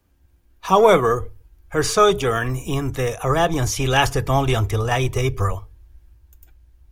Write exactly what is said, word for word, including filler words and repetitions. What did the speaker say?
However, her sojourn in the Arabian Sea lasted only until late April.